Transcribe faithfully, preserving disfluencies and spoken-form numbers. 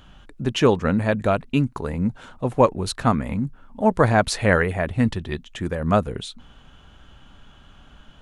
The children had got inkling of what was coming, or perhaps Harry had hinted it to their mothers.